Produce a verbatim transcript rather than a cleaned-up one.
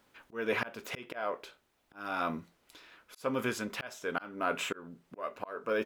where they had to take out um, some of his intestine. I'm not sure what part, but they